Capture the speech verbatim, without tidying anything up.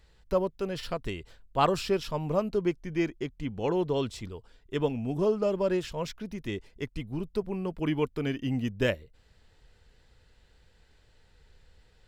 প্রত্যাবর্তনের সাথে, পারস্যের সম্ভ্রান্ত ব্যক্তিদের একটি বড় দল ছিল এবং মুঘল দরবারের সংস্কৃতিতে একটি গুরুত্বপূর্ণ পরিবর্তনের ইঙ্গিত দেয়।